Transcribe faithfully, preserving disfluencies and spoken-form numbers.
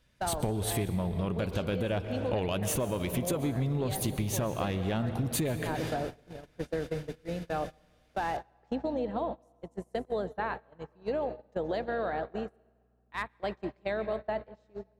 Spolu s firmou Norberta Bedera o Ladislavovi Ficovi v minulosti písal aj Jan Kuciak. People need homes. It's as simple as that. And if you don't deliver or at least act like you care about that issue,